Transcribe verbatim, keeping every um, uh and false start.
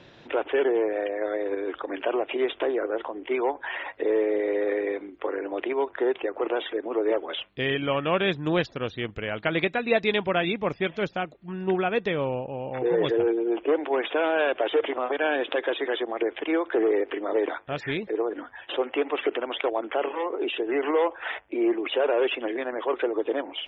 Un placer eh, comentar la fiesta y hablar contigo eh, por el motivo que te acuerdas de Muro de Aguas. El honor es nuestro siempre. Alcalde, ¿qué tal día tienen por allí? Por cierto, ¿está nubladete o, o cómo está? El, el tiempo está, pasé primavera, está casi casi más de frío que de primavera. ¿Ah, sí? Pero bueno, son tiempos que tenemos que aguantarlo y seguirlo y luchar a ver si nos viene mejor que lo que tenemos.